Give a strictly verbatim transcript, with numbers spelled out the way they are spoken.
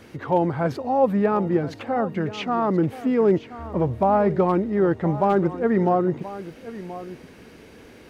Home has all the ambience, character, charm, and feeling of a bygone era combined with every modern